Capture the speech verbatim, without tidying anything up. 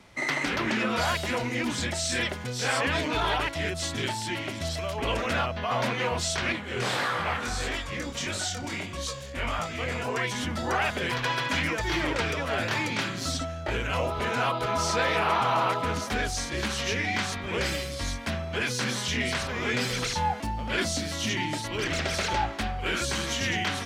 Do you like your music sick, sounding like it's disease, blowing up on your speakers like a zit you just squeeze? Am I being way too graphic? Do you feel ill at ease? Then open up and say ah, cause this is Cheese Please. This is Cheese Please. This is Cheese Please. This is Cheese